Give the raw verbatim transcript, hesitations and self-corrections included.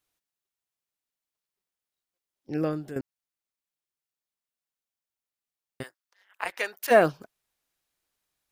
London. I can tell.